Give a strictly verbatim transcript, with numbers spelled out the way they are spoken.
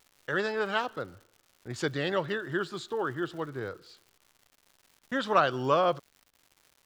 everything that happened. And he said, Daniel, here, here's the story. Here's what it is. Here's what I love